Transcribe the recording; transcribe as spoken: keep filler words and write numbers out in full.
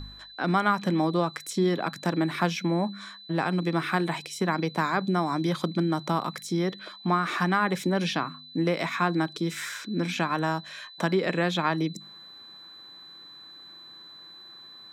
ما نعطي الموضوع كتير أكتر من حجمه، لأنه بمحل رح يصير عم بيتعبنا وعم بياخد منا طاقة كتير، وما حنعرف نرجع نلاقي حالنا كيف نرجع على طريق الرجعة اللي